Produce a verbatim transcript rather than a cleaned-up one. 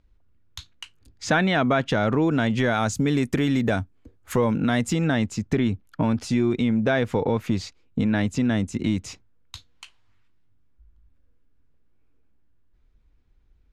Sani Abacha rule Nigeria as military leader from nineteen ninety-three until him die for office in nineteen ninety-eight.